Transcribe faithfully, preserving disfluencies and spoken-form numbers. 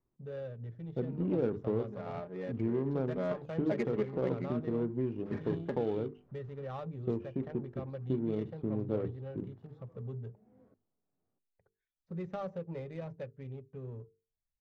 the At definition the of airport, samasa. Ah, yeah, do you true. So that remember she sometimes looked at herself into her vision of college, basically argues so that she can could become a deviation from the original teachings of the Buddha. So these are certain areas that we need to